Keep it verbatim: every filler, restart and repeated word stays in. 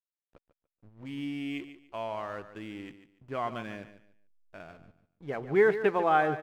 we are the dominant. Um, yeah, we're civilized.